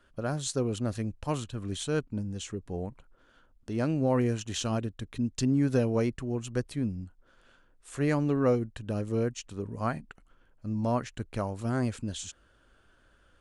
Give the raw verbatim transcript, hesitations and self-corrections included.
but as there was nothing positively certain in this report, the young warriors decided to continue their way towards Béthune, free on the road to diverge to the right and march to Calvin if necessary.